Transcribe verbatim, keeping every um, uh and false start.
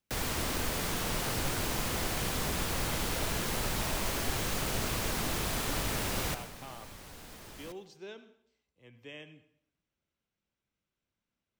Builds them, and then